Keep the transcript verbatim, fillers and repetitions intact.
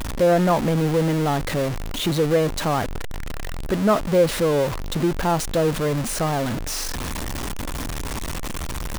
There are not many women like her. She's a rare type, but not therefore to be passed over in silence.